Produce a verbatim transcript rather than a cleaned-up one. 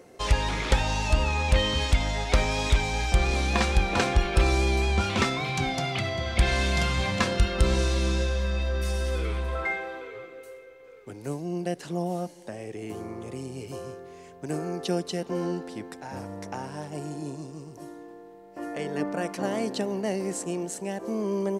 Nung đã thlo tại đình đi nung cho chết phiệp ác ai ai là praiคล้ายจังในสิมสงัดมัน